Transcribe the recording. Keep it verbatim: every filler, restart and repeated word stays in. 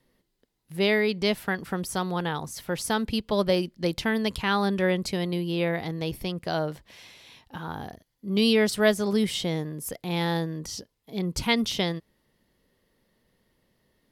very different from someone else. For some people, they, they turn the calendar into a new year and they think of uh, New Year's resolutions and intention.